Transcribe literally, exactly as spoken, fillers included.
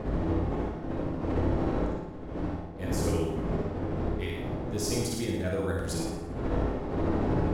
And so it, this seems to be another representation